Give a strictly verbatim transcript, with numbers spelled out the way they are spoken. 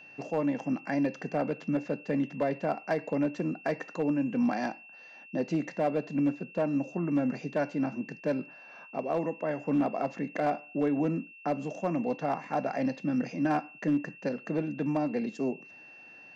يخون يخون عينة كتابة مفتنة بايتا أيكونة أي كتكون دمايا نتي كتابة مفتن نخل ممرحيتاتنا خنكتل أب أوروبا يخون أب أفريقيا ويون أب زخون بوتا حدا عينة ممرحينا كنكتل قبل دما قليسو